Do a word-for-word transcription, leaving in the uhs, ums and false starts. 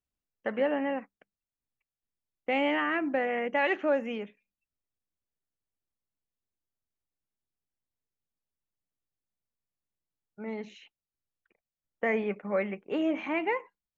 طب يلا نلعب. تاني نلعب. آه، تعالى لك فوازير. ماشي. طيب هقولك ايه الحاجة